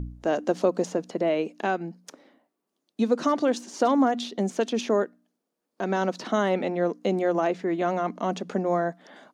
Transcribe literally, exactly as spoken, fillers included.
the, the focus of today. Um, you've accomplished so much in such a short amount of time in your in your life. You're a young entrepreneur.